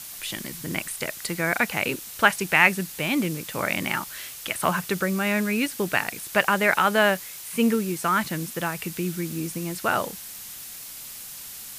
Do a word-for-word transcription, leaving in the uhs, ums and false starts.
option is the next step to go, okay, plastic bags are banned in Victoria now. Guess I'll have to bring my own reusable bags. But are there other single-use items that I could be reusing as well?